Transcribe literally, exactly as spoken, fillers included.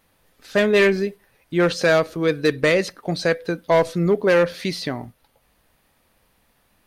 Familiarize yourself with the basic concept of nuclear fission.